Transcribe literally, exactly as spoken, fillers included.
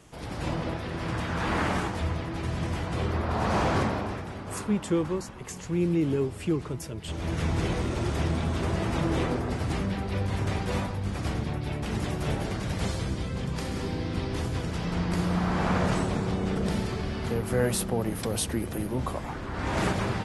Three turbos, extremely low fuel consumption. They're very sporty for a street legal car.